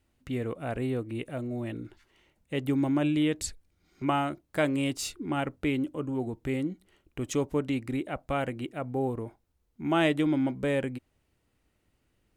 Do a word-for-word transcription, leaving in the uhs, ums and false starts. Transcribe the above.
piero ariyo gi ang'wen. E juma maliet ma ka ng'ich mar piny oduogo piny to chopo digri apar gi aboro. Ma e juma maber gi